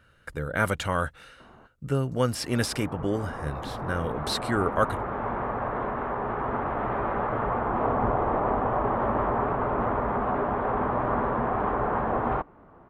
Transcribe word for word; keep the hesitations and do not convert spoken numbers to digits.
their avatar, the once inescapable and now obscure archetype.